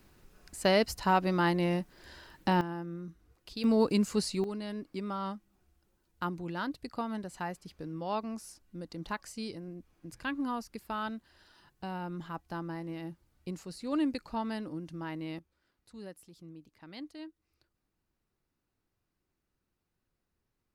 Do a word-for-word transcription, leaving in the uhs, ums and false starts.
selbst habe meine ähm, Chemo-Infusionen immer ambulant bekommen. Das heißt, ich bin morgens mit dem Taxi in, ins Krankenhaus gefahren, ähm, habe da meine Infusionen bekommen und meine zusätzlichen Medikamente.